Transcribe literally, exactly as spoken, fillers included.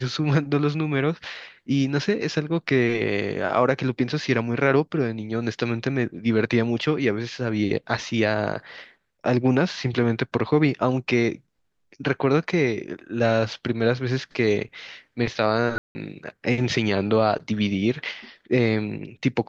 sumando los números y no sé, es algo que ahora que lo pienso sí era muy raro, pero de niño honestamente me divertía mucho y a veces había, hacía algunas simplemente por hobby, aunque recuerdo que las primeras veces que me estaban enseñando a dividir, em, tipo